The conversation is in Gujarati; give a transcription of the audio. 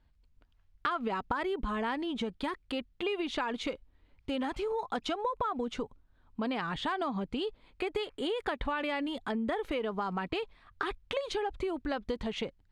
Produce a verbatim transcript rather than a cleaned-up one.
આ વ્યાપારી ભાડાની જગ્યા કેટલી વિશાળ છે તેનાથી હું અચંબો પામું છું. મને આશા નહોતી કે તે એક અઠવાડિયાની અંદર ફેરવવા માટે આટલી ઝડપથી ઉપલબ્ધ થશે.